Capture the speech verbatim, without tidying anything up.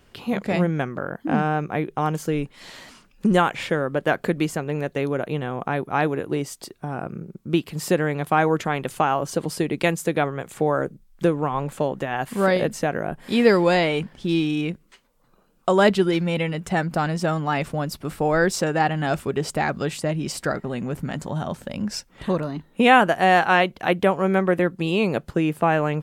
can't okay. remember. Hmm. Um, I honestly not sure, but that could be something that they would, you know, I, I would at least um, be considering if I were trying to file a civil suit against the government for the wrongful death, right. et cetera. Either way, he allegedly made an attempt on his own life once before, so that enough would establish that he's struggling with mental health things. Totally. Yeah, the, uh, I I don't remember there being a plea filing